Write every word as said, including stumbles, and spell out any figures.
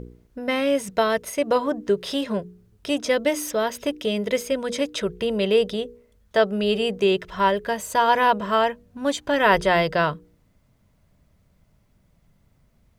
मैं इस बात से बहुत दुखी हूँ कि जब इस स्वास्थ्य केंद्र से मुझे छुट्टी मिलेगी तब मेरी देखभाल का सारा भार मुझ पर आ जाएगा।